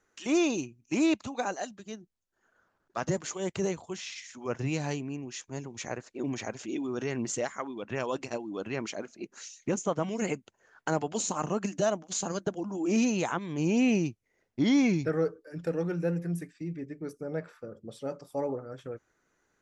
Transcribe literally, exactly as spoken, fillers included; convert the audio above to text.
ليه ليه بتوجع القلب كده؟ بعدها بشويه كده يخش يوريها يمين وشمال ومش عارف ايه ومش عارف ايه، ويوريها المساحه ويوريها وجهها ويوريها مش عارف ايه. يا اسطى ده مرعب. انا ببص على الراجل ده، انا ببص على الواد ده بقول له ايه يا عم، ايه ايه. الر... انت الراجل ده اللي تمسك فيه بايديك واسنانك في في مشروع التخرج والحاجات شويه.